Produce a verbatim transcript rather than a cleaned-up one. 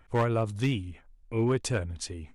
for I love thee, O eternity.